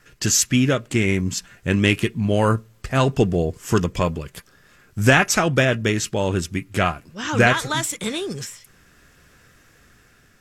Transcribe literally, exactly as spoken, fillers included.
to speed up games and make it more palpable for the public. That's how bad baseball has be- got. Wow, That's, not less innings.